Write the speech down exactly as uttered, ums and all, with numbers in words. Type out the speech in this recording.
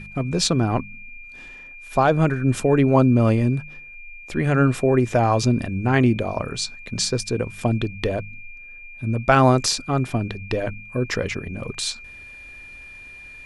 of this amount, five hundred forty-one million, three hundred forty thousand ninety dollars consisted of funded debt, and the balance unfunded debt or treasury notes.